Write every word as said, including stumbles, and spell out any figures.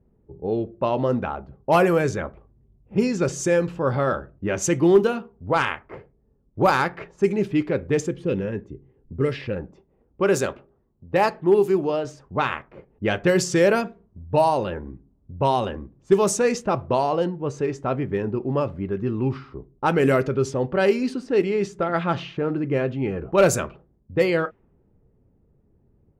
ou pau mandado. Olha um exemplo. He's a simp for her. E a segunda, whack. Whack significa decepcionante, broxante. Por exemplo, that movie was whack. E a terceira, ballin'. Ballin'. Se você está ballin', você está vivendo uma vida de luxo. A melhor tradução para isso seria estar rachando de ganhar dinheiro. Por exemplo, they are